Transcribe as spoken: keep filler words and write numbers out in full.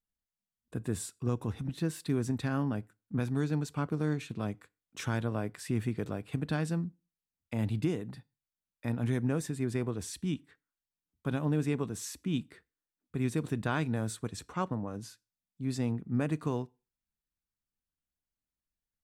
that this local hypnotist who was in town, like mesmerism was popular, should like try to like see if he could like hypnotize him. And he did. And under hypnosis, he was able to speak. But not only was he able to speak, but he was able to diagnose what his problem was using medical